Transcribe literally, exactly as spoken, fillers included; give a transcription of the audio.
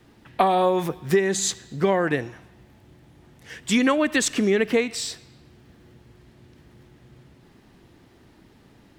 of this garden. Do you know what this communicates?